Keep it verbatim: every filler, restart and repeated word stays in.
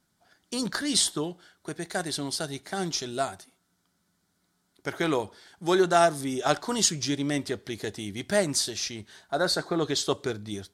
In Cristo quei peccati sono stati cancellati. Per quello voglio darvi alcuni suggerimenti applicativi. Pensaci adesso a quello che sto per dirti.